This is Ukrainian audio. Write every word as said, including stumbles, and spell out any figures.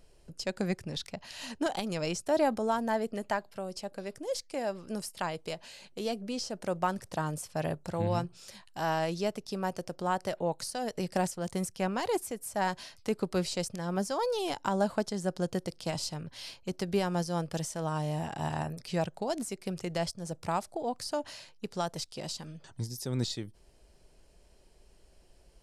чекові книжки. Ну, anyway, історія була навіть не так про чекові книжки, ну, в Stripe, як більше про банк-трансфери, про mm-hmm. е, є такий метод оплати оксо, якраз в Латинській Америці, це ти купив щось на Амазоні, але хочеш заплатити кешем. І тобі Амазон пересилає е, кю ар-код, з яким ти йдеш на заправку оксо і платиш кешем. Мені здається, вони ще